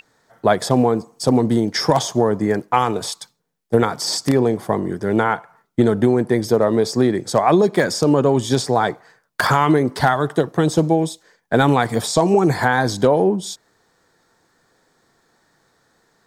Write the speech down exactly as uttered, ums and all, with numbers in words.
like someone someone being trustworthy and honest. They're not stealing from you. They're not, you know, doing things that are misleading. So I look at some of those just like common character principles, and I'm like, if someone has those,